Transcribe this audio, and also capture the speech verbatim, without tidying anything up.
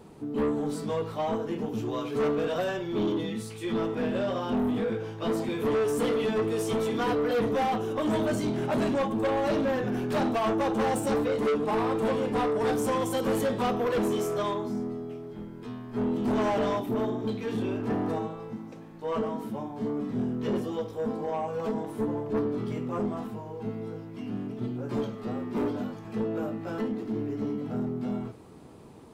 On se moquera des bourgeois, je t'appellerai Minus, tu m'appelleras vieux, parce que vieux c'est mieux que si tu m'appelais pas. Oh non vas-y, appelle-moi pas et même papa, papa ça fait deux pas, un premier pas pour l'absence, un deuxième pas pour l'existence. Toi l'enfant que je n'ai pas, toi l'enfant des autres, toi l'enfant qui est pas de ma faute.